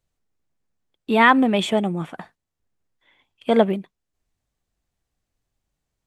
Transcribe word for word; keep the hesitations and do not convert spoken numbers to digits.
يا عم ماشي، وانا موافقة. يلا بينا.